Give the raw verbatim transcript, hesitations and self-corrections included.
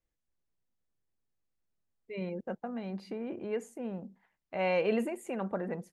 Sim, exatamente. E, e, assim, é, eles ensinam, por exemplo,